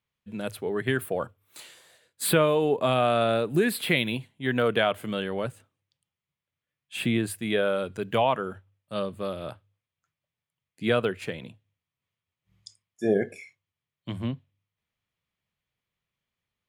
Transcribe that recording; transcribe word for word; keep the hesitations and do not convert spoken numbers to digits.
and that's what we're here for. So uh, Liz Cheney, you're no doubt familiar with. She is the uh, the daughter of uh, the other Cheney. Dick. Mm-hmm.